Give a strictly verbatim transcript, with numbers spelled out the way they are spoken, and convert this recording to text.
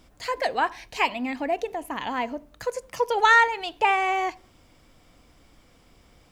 ถ้าเกิดว่าแขกในงานเขาได้กินแต่สาหร่ายเขาเขาจะเขาจะว่าอะไรไหมแก